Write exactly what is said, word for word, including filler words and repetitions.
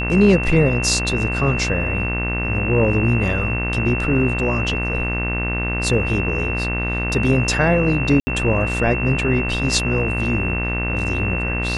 Any appearance to the contrary in the world we know can be proved logically, so he believes, to be entirely due to our fragmentary piecemeal view of the universe.